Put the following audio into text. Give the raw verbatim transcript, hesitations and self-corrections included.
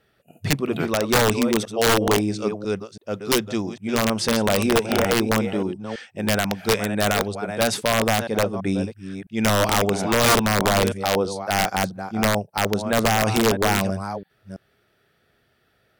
people to be like, yo, he was always a good a good dude. You know what I'm saying? Like, he he a A one dude, and that I'm a good, and that I was the best father I could ever be. You know, I was loyal to my wife. I was, I, I you know, I was never out here wilding.